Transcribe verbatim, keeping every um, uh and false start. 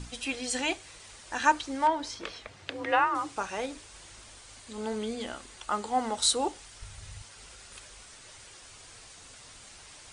J'utiliserai rapidement aussi. Ou là, hein, pareil, ils en ont mis un grand morceau.